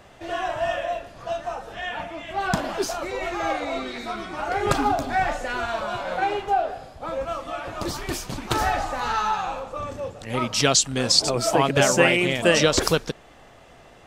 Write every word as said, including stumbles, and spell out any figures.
And he just missed on that right hand. Thing. Just clipped the